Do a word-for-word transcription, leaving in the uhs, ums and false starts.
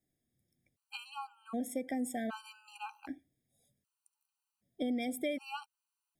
Ella no se cansaba de mirarla. En este día